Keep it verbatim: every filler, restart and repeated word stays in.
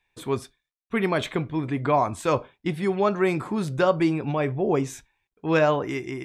was pretty much completely gone. So if you're wondering who's dubbing my voice, well, it,